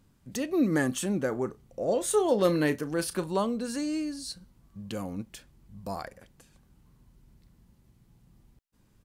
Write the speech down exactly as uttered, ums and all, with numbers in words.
didn't mention that would also eliminate the risk of lung disease? Don't buy it.